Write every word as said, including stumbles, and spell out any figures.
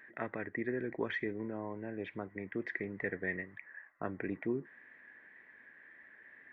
A partir de l'equació d'una ona les magnituds que intervenen, amplitud